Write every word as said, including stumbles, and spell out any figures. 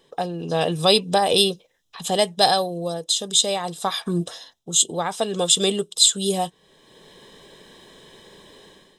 ال- الفايب بقى ايه، حفلات بقى وتشربي شاي على الفحم، وش- وعارفه المارشميلو بتشويها.